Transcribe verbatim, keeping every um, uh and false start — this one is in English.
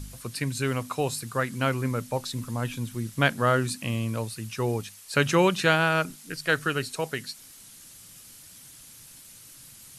for Tim Tszyu, and of course the great No Limit Boxing Promotions with Matt Rose and obviously George. So George, uh, let's go through these topics.